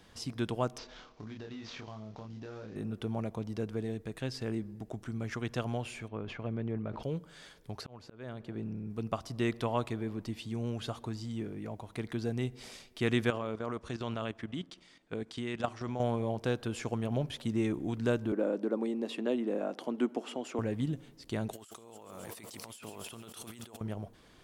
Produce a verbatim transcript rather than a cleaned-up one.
classique de droite, au lieu d'aller sur un candidat, et notamment la candidate Valérie Pécresse, elle est beaucoup plus majoritairement sur, sur Emmanuel Macron. Donc ça, on le savait, hein, qu'il y avait une bonne partie de l'électorat qui avait voté Fillon ou Sarkozy euh, il y a encore quelques années, qui allait vers, vers le président de la République, euh, qui est largement euh, en tête sur Remiremont, puisqu'il est au-delà de la, de la moyenne nationale, il est à trente-deux pour cent sur la ville, ce qui est un gros score euh, effectivement sur, sur notre ville de Remiremont.